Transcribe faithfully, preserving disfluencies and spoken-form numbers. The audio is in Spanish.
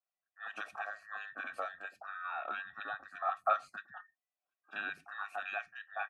muchas cosas muy interesantes como la inteligencia fantástica, que es como sería Big Mac.